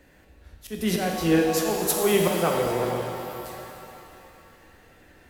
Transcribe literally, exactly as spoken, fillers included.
去地下街抽抽一巴掌的。